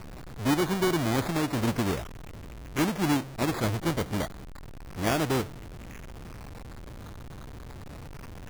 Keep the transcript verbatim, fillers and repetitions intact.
ദിവസം തോറും മോശമായി കൊണ്ടിരിക്കുകയാണ്. എനിക്കിനി അത് സഹിക്കാൻ പറ്റില്ല. ഞാനത്